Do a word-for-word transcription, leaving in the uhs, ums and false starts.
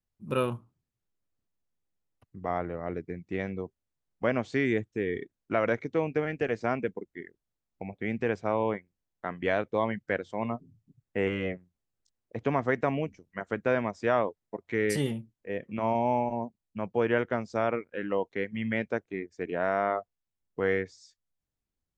bro. Vale, vale, te entiendo. Bueno, sí, este, la verdad es que todo es un tema interesante porque como estoy interesado en cambiar toda mi persona, eh, esto me afecta mucho, me afecta demasiado porque Sí, eh, no, no podría alcanzar eh, lo que es mi meta, que sería, pues,